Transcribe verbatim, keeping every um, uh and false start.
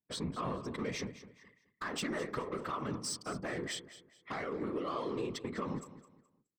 of the Commission, and she made a couple of comments about how we will all need to become